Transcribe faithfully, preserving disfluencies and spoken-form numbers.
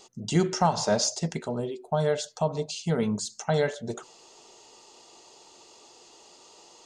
Due process typically requires public hearings prior to the